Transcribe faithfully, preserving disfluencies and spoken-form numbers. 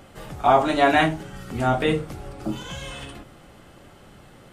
आपने जाना है यहाँ पे